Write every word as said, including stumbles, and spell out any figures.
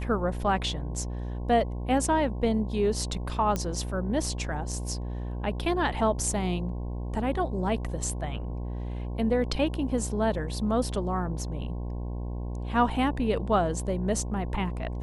her reflections, but as I have been used to causes for mistrusts, I cannot help saying that I don't like this thing, and their taking his letters most alarms me. How happy it was they missed my packet.